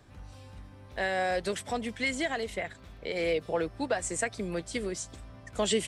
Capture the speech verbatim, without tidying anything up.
Euh, donc je prends du plaisir à les faire. Et pour le coup, bah, c'est ça qui me motive aussi. Quand j'ai